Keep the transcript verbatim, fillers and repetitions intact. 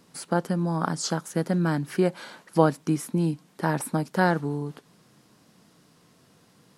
مثبت ما از شخصیت منفی والت دیسنی ترسناکتر بود؟